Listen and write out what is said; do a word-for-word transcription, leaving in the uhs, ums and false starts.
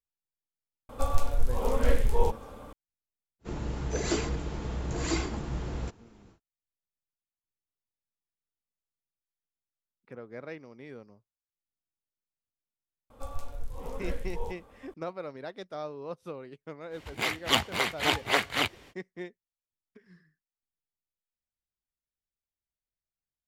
Creo que es Reino Unido, ¿no? No, pero mira que estaba dudoso, porque yo no, específicamente no sabía.